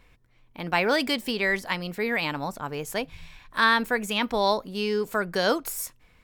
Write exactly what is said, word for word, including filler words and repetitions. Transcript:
And by really good feeders, I mean for your animals, obviously. Um, for example, you for goats,